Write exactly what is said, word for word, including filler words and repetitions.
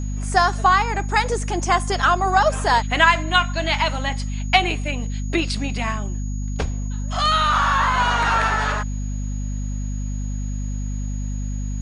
It's a fired apprentice contestant, Omarosa. And I'm not gonna ever let anything beat me down.